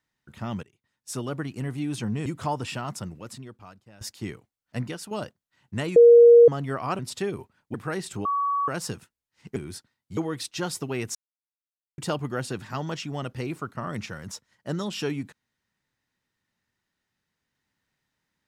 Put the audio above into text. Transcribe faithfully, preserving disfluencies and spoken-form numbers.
for comedy. Celebrity interviews are new. You call the shots on what's in your podcast queue. And guess what? Now you on your audience too. With Price Tool Progressive. It works just the way it's. You tell Progressive how much you want to pay for car insurance, and they'll show you.